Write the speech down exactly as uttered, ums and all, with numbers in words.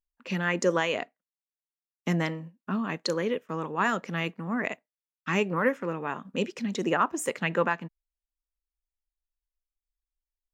Can I delay it? And then, oh, I've delayed it for a little while. Can I ignore it? I ignored it for a little while. Maybe can I do the opposite? Can I go back and